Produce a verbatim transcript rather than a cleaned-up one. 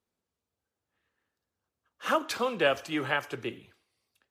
How tone deaf do you have to be